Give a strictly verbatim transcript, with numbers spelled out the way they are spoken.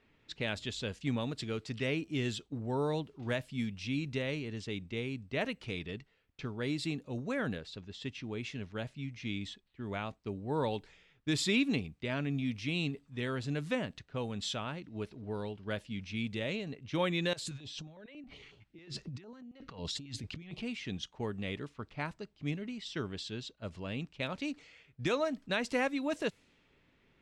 Cast just a few moments ago. Today is World Refugee Day. It is a day dedicated to raising awareness of the situation of refugees throughout the world. This evening, down in Eugene, there is an event to coincide with World Refugee Day. And joining us this morning is Dylan Nichols. He is the Communications Coordinator for Catholic Community Services of Lane County. Dylan, nice to have you with us.